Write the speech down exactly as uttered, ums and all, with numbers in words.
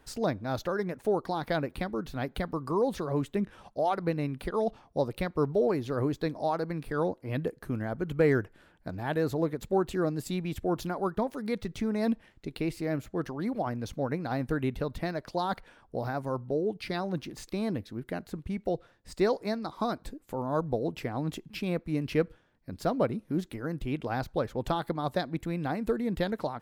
Wrestling, uh, starting at four o'clock out at Kemper tonight. Kemper girls are hosting Audubon and Carroll, while the Kemper boys are hosting Audubon, Carroll, and Coon Rapids Bayard. And that is a look at sports here on the C B Sports Network. Don't forget to tune in to K C I M Sports Rewind this morning, nine thirty till ten o'clock. We'll have our Bowl Challenge standings. We've got some people still in the hunt for our Bowl Challenge championship and somebody who's guaranteed last place. We'll talk about that between nine thirty and ten o'clock.